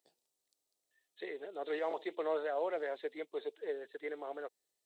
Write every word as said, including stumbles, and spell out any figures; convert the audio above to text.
Sí, nosotros llevamos tiempo, no desde ahora, desde hace tiempo se, eh, se tiene más o menos